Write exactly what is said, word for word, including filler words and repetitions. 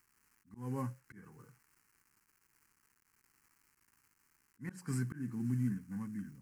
Глава первая. Мерзко запиликал будильник на мобильном.